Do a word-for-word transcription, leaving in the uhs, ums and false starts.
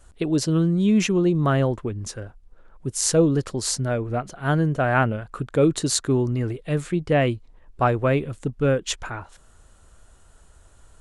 It was an unusually mild winter, with so little snow that Anne and Diana could go to school nearly every day by way of the birch path.